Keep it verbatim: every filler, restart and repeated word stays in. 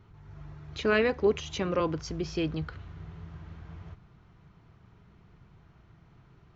человек лучше чем робот собеседник